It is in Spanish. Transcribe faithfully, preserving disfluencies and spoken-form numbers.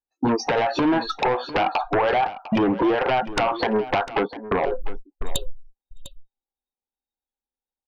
Instalaciones costa afuera y en tierra causan impactos visuales.